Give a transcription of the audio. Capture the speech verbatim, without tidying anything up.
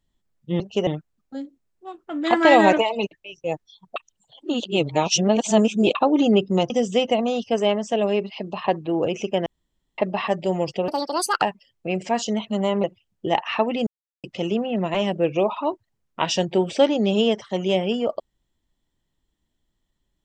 مم. كده. طيب، ربنا حتى لو معانا يا رب. هتعمل حاجة طيب عشان انا سامحني، حاولي انك ما كده ازاي تعملي كذا. يعني مثلا لو هي بتحب حد وقالت لك انا بحب حد ومرتبطه، ما تقوليش لا ما ينفعش ان احنا نعمل. لا، حاولي انك تتكلمي معاها بالراحه عشان توصلي ان هي تخليها هي